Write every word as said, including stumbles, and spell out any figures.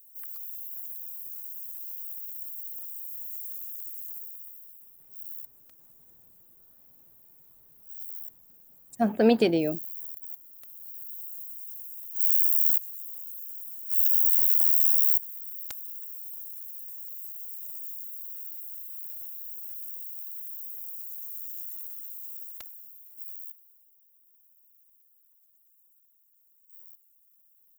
ちゃんと見てるよ。